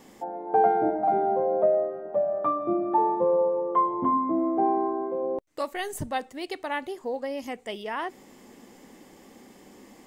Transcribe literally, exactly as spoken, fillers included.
तो फ्रेंड्स बर्थवे के पराठे हो गए हैं तैयार।